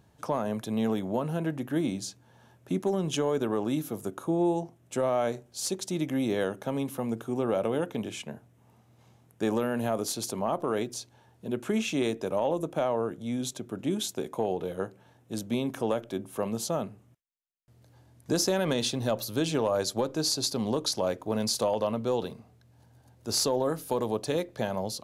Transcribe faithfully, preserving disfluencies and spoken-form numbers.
climb to nearly one hundred degrees, people enjoy the relief of the cool, dry, sixty degree air coming from the Coolerado air conditioner. They learn how the system operates and appreciate that all of the power used to produce the cold air is being collected from the sun. This animation helps visualize what this system looks like when installed on a building. The solar photovoltaic panels